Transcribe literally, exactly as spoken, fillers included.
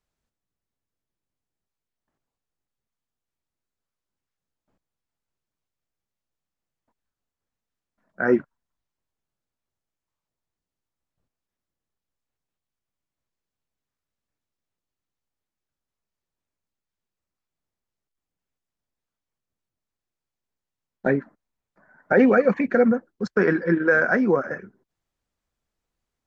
ايوه. ايوه. ايوه. ايوه في الكلام ده. بص ال ال ايوه.